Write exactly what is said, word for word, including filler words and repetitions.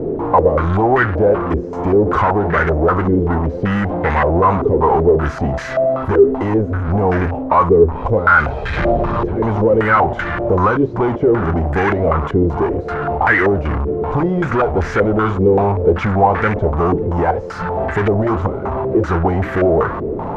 Our lower debt is still covered by the revenues we receive from our rum cover over receipts. There is no other plan. Time is running out. The legislature will be voting on Tuesdays. I urge you, please let the senators know that you want them to vote yes for the real plan. It's a way forward.